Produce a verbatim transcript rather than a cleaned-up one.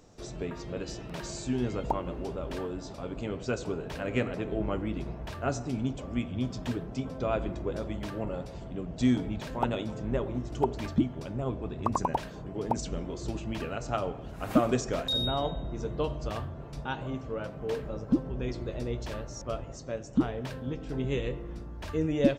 space medicine. As soon as I found out what that was, I became obsessed with it. And again, I did all my reading. And that's the thing, you need to read. You need to do a deep dive into whatever you want to, you know, do. You need to find out, you need to network, you need to talk to these people. And now we've got the internet, we've got Instagram, we've got social media. That's how I found this guy. And now he's a doctor at Heathrow Airport, does a couple of days with the N H S, but he spends time literally here in the air